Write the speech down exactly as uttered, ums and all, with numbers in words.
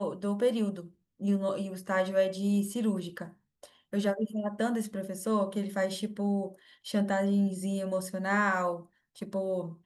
do período. E o, no- e o estágio é de cirúrgica. Eu já ouvi falar tanto desse professor que ele faz, tipo, chantagemzinha emocional, tipo.